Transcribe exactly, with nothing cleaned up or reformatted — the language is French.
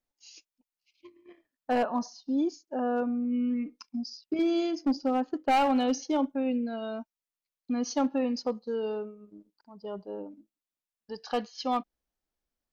Euh, en Suisse, euh, en Suisse, on sort assez tard. On a aussi un peu une, euh, on a aussi un peu une sorte de, comment dire, de, de tradition